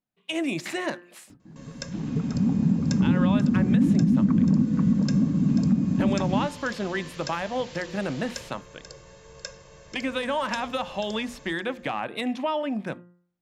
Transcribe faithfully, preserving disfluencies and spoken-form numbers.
any sense. And I realize I'm missing something. And when a lost person reads the Bible, they're gonna miss something because they don't have the Holy Spirit of God indwelling them.